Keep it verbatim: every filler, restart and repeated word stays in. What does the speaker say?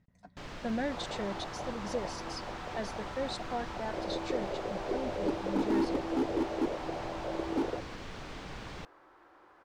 The merged church still exists as the First Park Baptist Church in Plainfield, New Jersey.